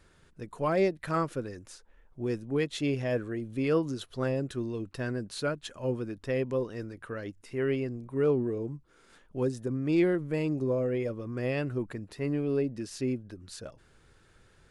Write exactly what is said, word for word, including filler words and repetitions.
The quiet confidence with which he had revealed his plan to Lieutenant Such over the table in the Criterion grill room was the mere vainglory of a man who continually deceived himself.